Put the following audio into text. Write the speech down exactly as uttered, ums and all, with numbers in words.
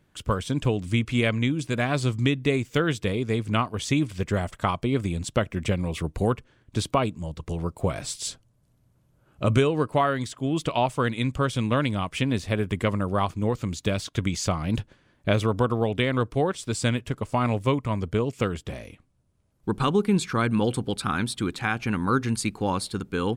spokesperson told V P M News that as of midday Thursday, they've not received the draft copy of the Inspector General's report, despite multiple requests. A bill requiring schools to offer an in-person learning option is headed to Governor Ralph Northam's desk to be signed. As Roberta Roldan reports, the Senate took a final vote on the bill Thursday. Republicans tried multiple times to attach an emergency clause to the bill,